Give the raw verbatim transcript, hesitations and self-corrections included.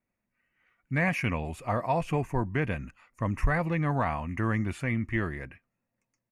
Nationals are also forbidden from traveling around during the same period.